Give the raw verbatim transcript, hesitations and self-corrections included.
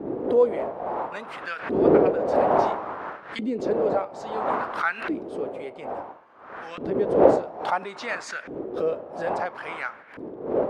多元，能取得多大的成绩，一定程度上是由你的团队所决定的。我特别重视团队建设和人才培养。